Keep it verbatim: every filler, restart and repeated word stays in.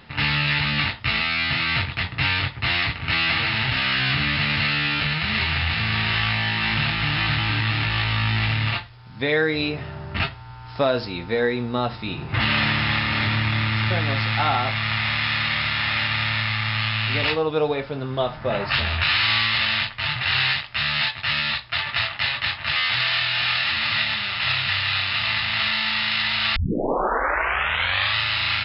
Very fuzzy, very muffy. Turn this up. Get a little bit away from the muff buzz sound.